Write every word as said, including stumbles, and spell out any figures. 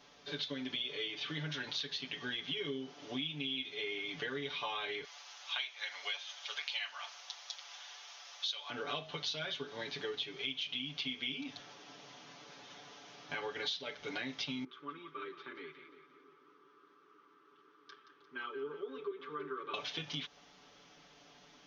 If it's going to be a three hundred sixty degree view, we need a very high height and width for the camera. So under output size, we're going to go to H D T V, and we're going to select the nineteen twenty by ten eighty. Now we're only going to render about fifty